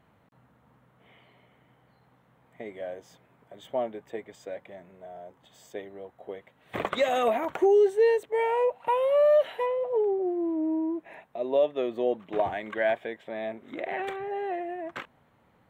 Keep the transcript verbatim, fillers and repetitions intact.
Hey guys, I just wanted to take a second and uh, just say real quick, yo, how cool is this, bro? Oh, I love those old blind graphics, man. Yeah.